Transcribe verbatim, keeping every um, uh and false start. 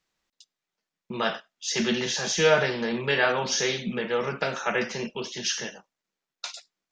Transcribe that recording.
Bai, zibilizazioaren gainbehera gauzei bere horretan jarraitzen utziz gero.